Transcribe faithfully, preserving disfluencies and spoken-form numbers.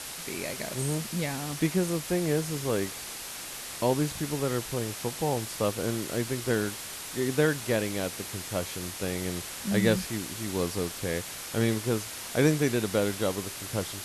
be, I guess. Mm-hmm. Yeah. Because the thing is, is like, all these people that are playing football and stuff, and I think they're they're getting at the concussion thing, and mm-hmm. I guess he, he was okay. I mean, because I think they did a better job with the concussion